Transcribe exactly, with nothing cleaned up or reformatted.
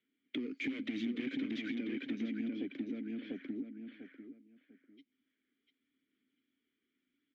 Toi, tu as des idées que tu as discuté avec tes amis à propos.